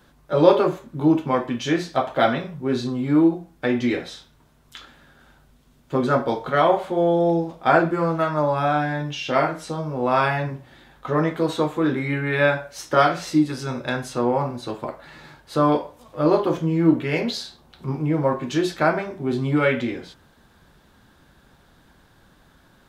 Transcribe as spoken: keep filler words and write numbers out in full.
A lot of good mortgages upcoming with new ideas. For example, Crowfall, Albion Online, Shards Online, Chronicles of Illyria, Star Citizen, and so on and so forth. So a lot of new games, new mortgages coming with new ideas.